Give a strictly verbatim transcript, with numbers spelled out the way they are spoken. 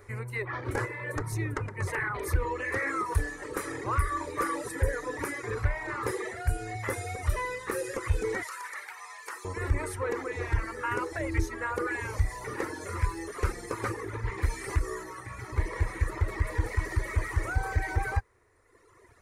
Forget the tune is out so down. Almost never will be there. This way we are now, baby, she's not around.